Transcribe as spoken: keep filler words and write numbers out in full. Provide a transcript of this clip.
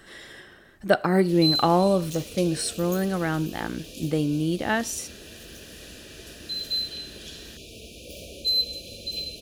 the arguing, all of the things swirling around them. They need us.